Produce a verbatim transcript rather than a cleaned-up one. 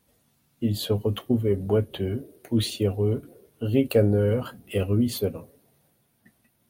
Il se retrouvait boiteux, poussiéreux, ricaneur et ruisselant.